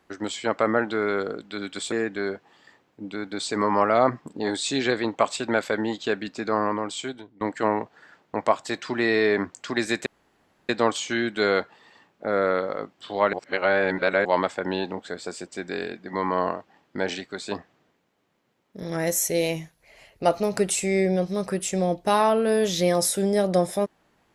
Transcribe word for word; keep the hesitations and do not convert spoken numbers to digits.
Je me souviens pas mal de, de, de, ce- de, de, de ces moments-là. Et aussi, j'avais une partie de ma famille qui habitait dans, dans le sud. Donc, on, on partait tous les, tous les étés dans le sud euh, euh, pour aller aller voir ma famille. Donc, ça, ça, c'était des, des moments magiques aussi. Ouais, c'est... Maintenant que tu, maintenant que tu m'en parles, j'ai un souvenir d'enfance